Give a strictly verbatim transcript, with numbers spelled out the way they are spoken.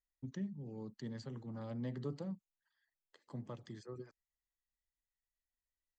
¿O tienes alguna anécdota que compartir sobre eso?